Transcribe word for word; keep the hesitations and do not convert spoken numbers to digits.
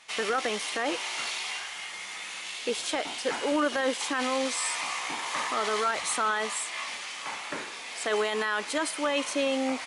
the rubbing straight. He's checked that all of those channels are the right size. So we're now just waiting